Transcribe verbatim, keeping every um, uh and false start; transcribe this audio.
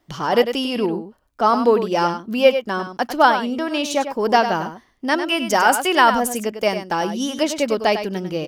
ಭಾರತೀಯ್ರು Cambodia, Vietnam ಅಥ್ವಾ ಇಂಡೋನೇಷ್ಯಾಕ್ ಹೋದಾಗ ನಮ್ಗೆ ಜಾಸ್ತಿ ಲಾಭ ಸಿಗತ್ತೆ ಅಂತ ಈಗಷ್ಟೇ ಗೊತ್ತಾಯ್ತು ನಂಗೆ.